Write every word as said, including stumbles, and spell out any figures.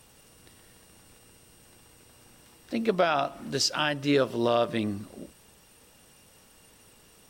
Think about this idea of loving.